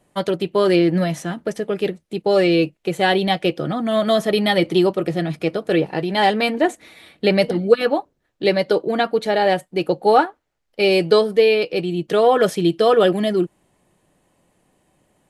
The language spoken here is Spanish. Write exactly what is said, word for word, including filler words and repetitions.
otro tipo de nuez, ¿ah? Puede ser cualquier tipo de que sea harina keto, ¿no? No, no es harina de trigo porque esa no es keto, pero ya, harina de almendras. Le meto un huevo, le meto una cuchara de, az- de cocoa, eh, dos de eritritol o xilitol o algún edulcorante